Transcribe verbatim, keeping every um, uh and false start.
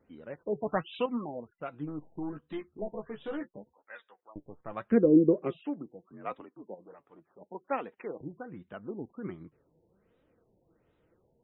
è stata sommersa di insulti. La professoressa, scoperto quanto stava accadendo, ha subito segnalato l'episodio alla polizia postale, che è risalita velocemente.